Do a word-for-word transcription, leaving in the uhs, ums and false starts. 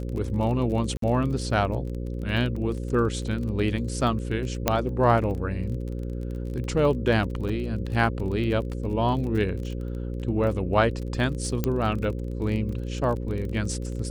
with Mona once more in the saddle, and with Thurston leading Sunfish by the bridle rein, they trailed damply and happily up the long ridge to where the white tents of the roundup gleamed sharply against the